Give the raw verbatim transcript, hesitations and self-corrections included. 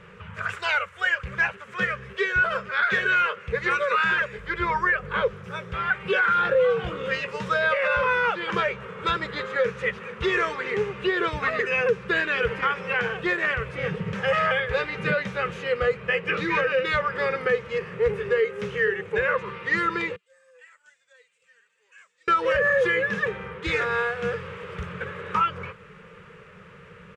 That's not a flip. That's the flip. Get up. Get up. If you do a flip, you do a real. Oh, got it. People's elbow. Teammate, let me get you at attention. Get over here. Get over here. Stand at attention. Get at attention. Let me tell you something, shit, mate. They do you good. Are never going to make it in today's security force. Never. You hear me? You know what, Chief? Get it.